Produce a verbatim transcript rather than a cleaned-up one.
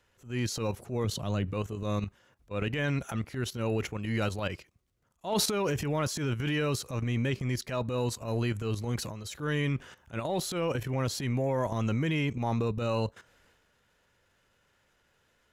for these, so of course I like both of them. But again, I'm curious to know which one you guys like. Also, if you want to see the videos of me making these cowbells, I'll leave those links on the screen. And also, if you want to see more on the mini Mambo bell,